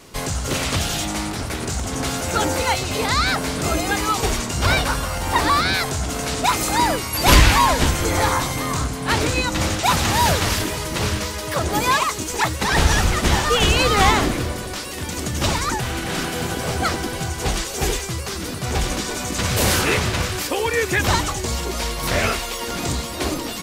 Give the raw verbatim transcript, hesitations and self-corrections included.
昇竜拳